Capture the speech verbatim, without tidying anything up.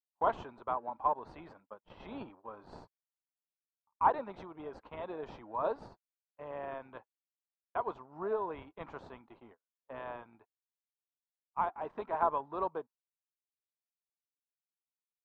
questions about Juan Pablo's season, but she was, I didn't think she would be as candid as she was, and that was really interesting to hear. And I, I think I have a little bit